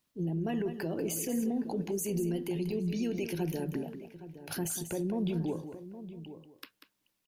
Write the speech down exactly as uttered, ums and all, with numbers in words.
La maloca est seulement composée de matériaux biodégradables, principalement du bois.